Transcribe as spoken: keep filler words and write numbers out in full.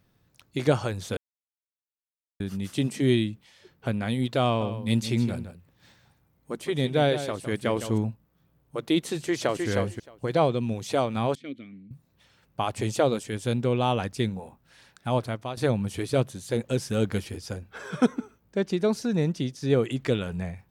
一个很神，你进去很难遇到年轻人。我去年在小学教书，我第一次去小学，回到我的母校，然后校长把全校的学生都拉来见我，然后我才发现我们学校只剩二十二个学生，对，其中四年级只有一个人呢。